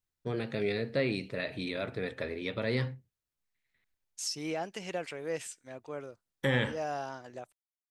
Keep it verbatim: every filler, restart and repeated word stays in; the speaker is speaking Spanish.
una camioneta y, tra- y llevarte mercadería para allá. Sí, antes era al revés, me acuerdo. Ah, Había la